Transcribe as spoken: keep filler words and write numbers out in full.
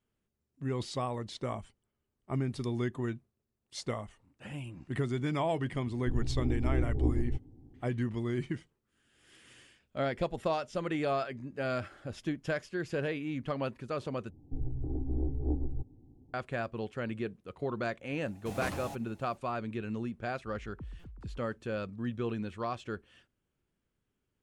real solid stuff. I'm into the liquid stuff. Dang. Because it then all becomes liquid Sunday night, I believe. I do believe. All right, a couple thoughts. Somebody, uh, uh, astute texter, said, hey, you talking about, because I was talking about the draft capital, trying to get a quarterback and go back up into the top five and get an elite pass rusher to start uh, rebuilding this roster.